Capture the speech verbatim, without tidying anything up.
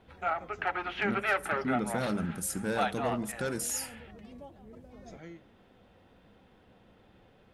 مقفولة فعلا، بس ده يعتبر مفترس. صحيح.